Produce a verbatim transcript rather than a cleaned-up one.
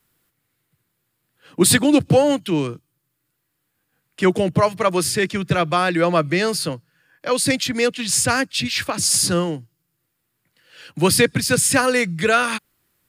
O segundo ponto que eu comprovo para você que o trabalho é uma bênção é o sentimento de satisfação. Você precisa se alegrar